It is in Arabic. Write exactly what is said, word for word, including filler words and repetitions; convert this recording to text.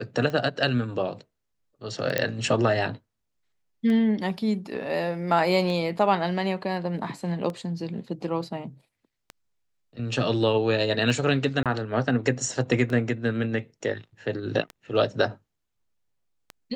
التلاتة اتقل من بعض. بس يعني ان شاء الله يعني. امم اكيد، آه، مع يعني طبعا المانيا وكندا من احسن الاوبشنز اللي في الدراسه يعني. ان شاء الله. ويعني انا شكرا جدا على المعلومات، انا بجد استفدت جدا جدا منك في ال... في الوقت ده.